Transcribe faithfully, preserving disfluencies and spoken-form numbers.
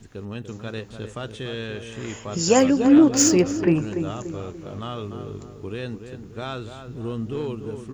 Că în momentul în care se face și partea de apă, canal, curent, gaz, rondouri de